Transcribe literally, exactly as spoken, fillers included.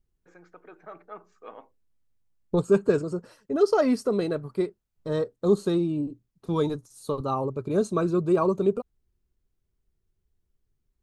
que você está prestando atenção. Com certeza, com certeza. E não só isso também, né? Porque é, eu não sei, tu ainda só dá aula para criança, mas eu dei aula também para